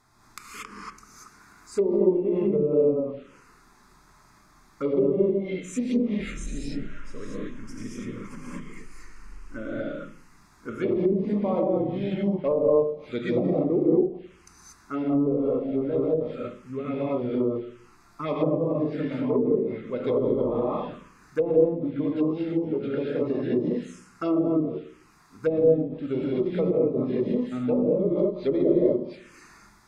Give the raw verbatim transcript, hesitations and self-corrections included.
So uh, a very simple sorry, uh, a very simplified view of the development law, and uh, you have you have the urban model, whatever you are. Then we go to logical strategies, and then to the physical strategies, and then the layout.